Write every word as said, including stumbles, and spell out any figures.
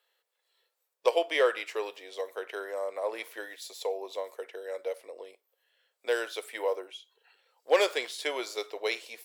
The whole B R D trilogy is on Criterion. Ali Furious the Soul is on Criterion, definitely. There's a few others. One of the things, too, is that the way he